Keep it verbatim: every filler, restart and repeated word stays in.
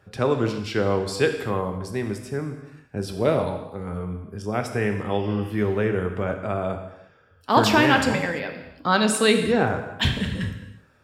television show, sitcom. His name is Tim as well. Um, his last name I'll reveal later, but uh, I'll try now, not to marry him. Honestly, yeah.